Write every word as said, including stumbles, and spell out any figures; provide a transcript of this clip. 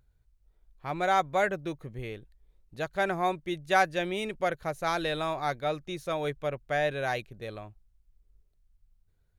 हमरा बड्ड दुख भेल जखन हम पिज्जा जमीन पर खसा लेलहुँ आ गलतीसँ ओहि पर पैर राखि देलहुँ।